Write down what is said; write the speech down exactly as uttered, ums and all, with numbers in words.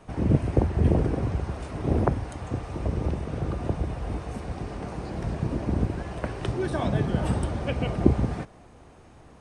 不上那句。